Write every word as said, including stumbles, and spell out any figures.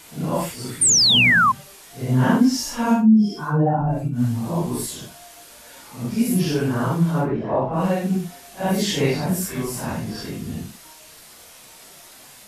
Und oft so viele von genannt haben mich alle aber immer nur Auguste. Und diesen schönen Namen habe ich auch behalten, als ich später ins Kloster eingetreten bin.